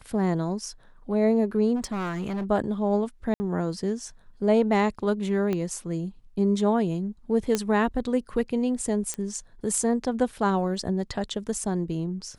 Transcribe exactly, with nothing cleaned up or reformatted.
flannels, wearing a green tie and a buttonhole of primroses, lay back luxuriously, enjoying, with his rapidly quickening senses, the scent of the flowers and the touch of the sunbeams.